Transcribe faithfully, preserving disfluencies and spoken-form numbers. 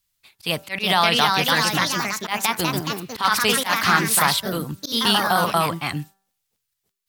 to get thirty dollars off your first purchase. That's Boom. Talkspace dot com slash boom. B O O M.